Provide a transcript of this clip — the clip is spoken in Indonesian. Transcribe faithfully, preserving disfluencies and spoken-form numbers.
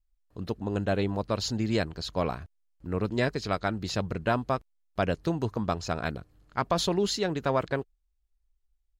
untuk mengendarai motor sendirian ke sekolah. Menurutnya, kecelakaan bisa berdampak pada tumbuh kembang sang anak. Apa solusi yang ditawarkan